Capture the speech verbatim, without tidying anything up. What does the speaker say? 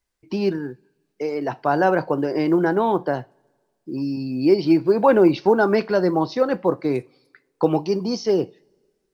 repetir eh, las palabras cuando en una nota. Y, y fue bueno, y fue una mezcla de emociones porque, como quien dice,